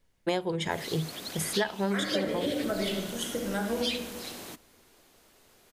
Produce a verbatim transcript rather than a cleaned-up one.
دماغه ومش عارف ايه. بس لا، هو مش كده عندك خالص. ايه ما بيحطوش في دماغهم